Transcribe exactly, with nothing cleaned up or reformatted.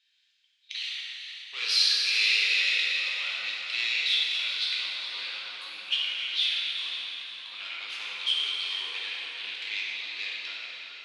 Pues que normalmente son frases que a uno lo dejan con mucha reflexión y con, con algo de fondo, sobre todo en el mundo en el que vivimos donde hay tan,